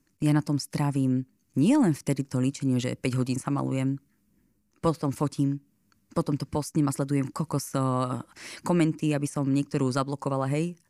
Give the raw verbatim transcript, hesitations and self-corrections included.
Ja na tom strávim nie len vtedy to líčenie, že päť hodín sa malujem, potom fotím, potom to postnem a sledujem kokos uh, komenty, aby som niektorú zablokovala, hej,